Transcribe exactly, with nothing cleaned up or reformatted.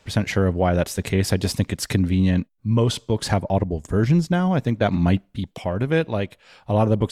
percent sure of why that's the case. I just think it's convenient. Most books have Audible versions now. I think that might be part of it. Like a lot of the books